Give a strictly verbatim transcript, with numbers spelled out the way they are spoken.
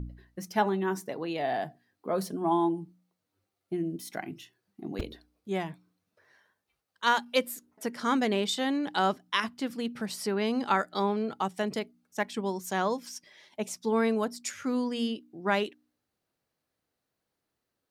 is telling us that we are gross and wrong and strange and weird. Yeah. Uh, it's it's a combination of actively pursuing our own authentic sexual selves, exploring what's truly right